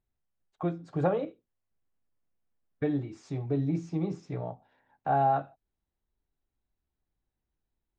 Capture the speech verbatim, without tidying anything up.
Scu- scusami? Bellissimo, bellissimissimo. Eh,